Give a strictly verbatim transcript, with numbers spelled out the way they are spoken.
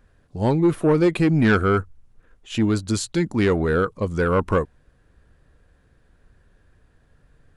Long before they came near her, she was distinctly aware of their approach.